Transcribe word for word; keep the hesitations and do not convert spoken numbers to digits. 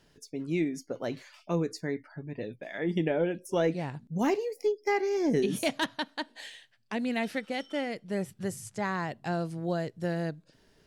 it's been used, but like, oh, it's very primitive there, you know? And it's like, yeah. Why do you think that is? Yeah. I mean, I forget the, the, the stat of what the